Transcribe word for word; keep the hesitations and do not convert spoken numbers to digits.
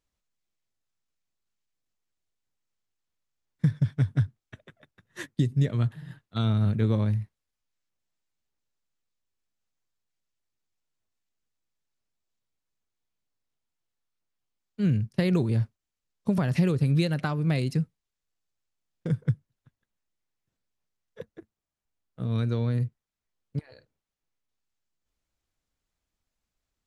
Kỷ niệm à? Ờ, được rồi. Ừ, thay đổi à? Không phải là thay đổi thành viên là tao với mày chứ. Ờ rồi.